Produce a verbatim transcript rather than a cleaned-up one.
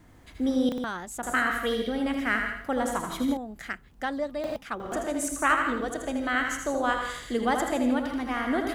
มีสปาฟรีด้วยนะคะคนละสองชั่วโมงค่ะก็เลือกได้เลยค่ะว่าจะเป็นสครับหรือว่าจะเป็นมาร์คตัวหรือว่าจะเป็นนวดธรรมดานวด